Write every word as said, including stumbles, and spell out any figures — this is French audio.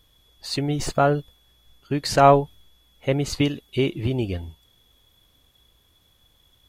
Sumiswald, Rücksau, Hemiswil et Winningen.